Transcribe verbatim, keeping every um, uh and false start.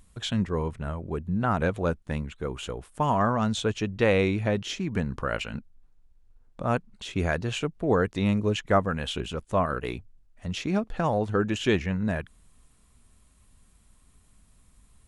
Alexandrovna would not have let things go so far on such a day had she been present. But she had to support the English governess's authority, and she upheld her decision that